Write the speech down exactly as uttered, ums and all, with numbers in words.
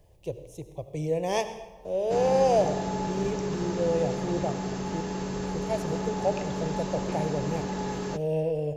เกือบสิบกว่าปีแล้วนะเออดีดีเลยอ่ะคือแบบคือถ้าสมมติตุ๊กครบคงจะตกใจแบบเนี้ยเออ